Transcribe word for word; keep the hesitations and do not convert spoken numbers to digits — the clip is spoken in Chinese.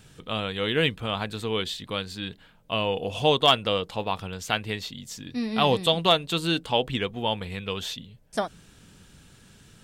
呃，有一任女朋友，她就是会有习惯是，呃，我后段的头发可能三天洗一次，嗯嗯嗯，然后我中段就是头皮的部分，我每天都洗。什么？